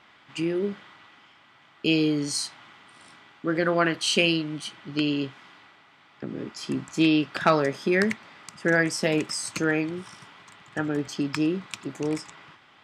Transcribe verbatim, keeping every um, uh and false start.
do is we're going to want to change the M O T D color here. So we're going to say string M O T D equals